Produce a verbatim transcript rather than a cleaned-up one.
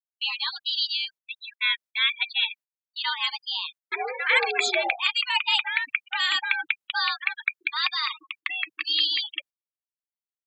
We are now defeating you, and you have not a chance. You don't have a chance. Happy birthday from Bubba. We